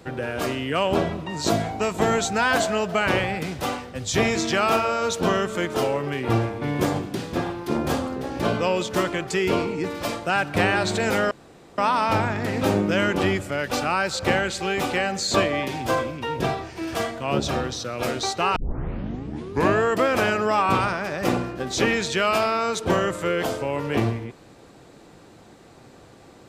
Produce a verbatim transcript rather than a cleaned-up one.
Daddy owns the First National Bank, and she's just perfect for me. Those crooked teeth that cast in her eye, their defects I scarcely can see, 'cause her cellar's stock bourbon and rye, and she's just perfect for me.